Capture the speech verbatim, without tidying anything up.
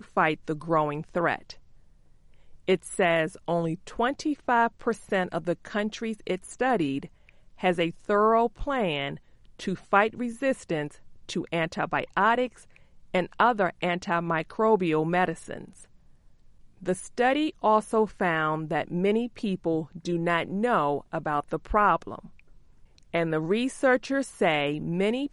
fight the growing threat. It says only twenty-five percent of the countries it studied has a thorough plan to fight resistance to antibiotics and other antimicrobial medicines. The study also found that many people do not know about the problem, and the researchers say many